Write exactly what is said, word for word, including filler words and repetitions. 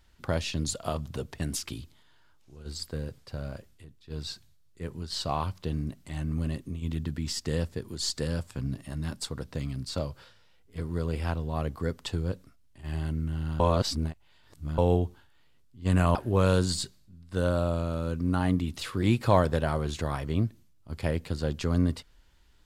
impressions of the Penske was that uh, it just it was soft, and, and when it needed to be stiff, it was stiff, and, and that sort of thing. And so it really had a lot of grip to it. And uh, us, oh, you know, it was the ninety-three car that I was driving, okay, because I joined the team.